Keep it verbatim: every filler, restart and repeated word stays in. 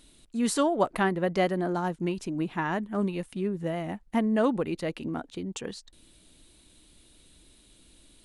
You saw what kind of a dead and alive meeting we had, only a few there, and nobody taking much interest.